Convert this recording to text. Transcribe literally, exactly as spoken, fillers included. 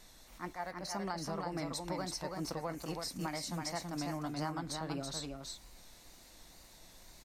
Encara que semblants arguments puguen ser controvertits, mereixen certament un examen seriós.